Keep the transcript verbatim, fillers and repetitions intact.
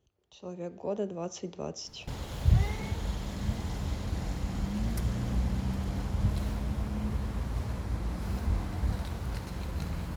Человек года двадцать двадцать.